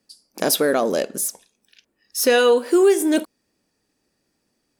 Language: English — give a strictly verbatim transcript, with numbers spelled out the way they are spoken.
That's where it all lives. So who is Nicole?